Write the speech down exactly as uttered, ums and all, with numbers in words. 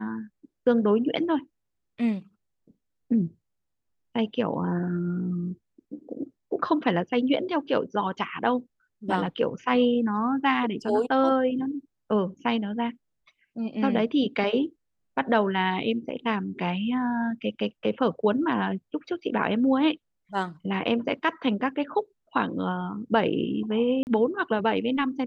à, tương đối nhuyễn thôi. Ừ. Ừ. Xay kiểu à, cũng, cũng không phải là xay nhuyễn theo kiểu giò chả đâu, mà vâng. là kiểu xay nó ra để cho nó tơi, nó ừ xay nó ra. Ừ, ừ. Sau đấy thì cái bắt đầu là em sẽ làm cái cái cái cái phở cuốn mà lúc trước chị bảo em mua ấy. Vâng. Là em sẽ cắt thành các cái khúc khoảng uh, bảy với bốn hoặc là bảy với năm